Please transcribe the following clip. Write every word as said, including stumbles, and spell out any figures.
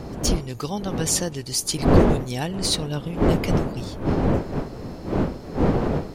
Il y a une grande ambassade de style colonial sur la rue Naka-Dori.